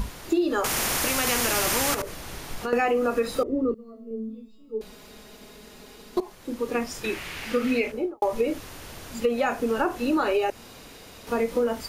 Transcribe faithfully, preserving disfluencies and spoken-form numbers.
mattina, prima di andare a lavoro, magari una persona, uno dorme dieci ore, tu potresti dormirne nove, svegliarti un'ora prima e fare colazione